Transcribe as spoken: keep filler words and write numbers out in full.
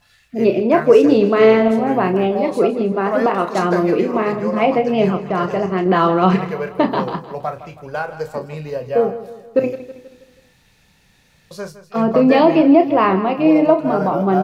Nhẹ nhất quỷ nhì ma luôn á bà, ngàn nhất quỷ nhì ma, thứ ba học trò mà quỷ ma không thấy tới nghe học trò sẽ là hàng đầu rồi. Ờ, tôi nhớ cái nhất là mấy cái lúc mà bọn mình